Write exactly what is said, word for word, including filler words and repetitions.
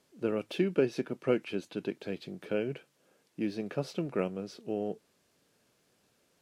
There are two basic approaches to dictating code: using custom grammars or